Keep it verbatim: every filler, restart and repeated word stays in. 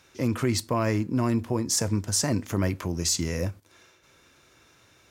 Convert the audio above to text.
increased by nine point seven percent from April this year.